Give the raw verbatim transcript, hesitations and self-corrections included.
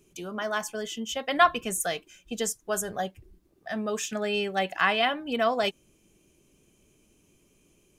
do in my last relationship. And not because like he just wasn't like emotionally like I am, you know, like